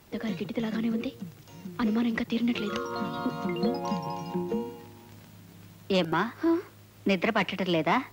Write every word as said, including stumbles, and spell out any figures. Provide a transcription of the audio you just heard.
గారి గిడ్డిలాగానే ఉంది. అనుమానం ఇంకా తీరినట్లేదు. ఏమ్మా నిద్ర పట్టడం లేదా?